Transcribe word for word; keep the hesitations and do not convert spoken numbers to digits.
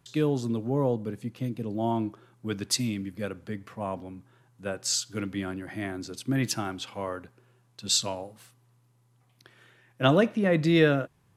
skills in the world, but if you can't get along with the team, you've got a big problem that's going to be on your hands. That's many times hard to solve. And I like the idea